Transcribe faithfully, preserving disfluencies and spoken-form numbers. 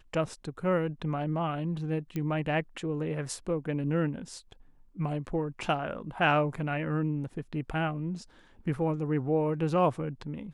just occurred to my mind that you might actually have spoken in earnest. My poor child, how can I earn the fifty pounds before the reward is offered to me?"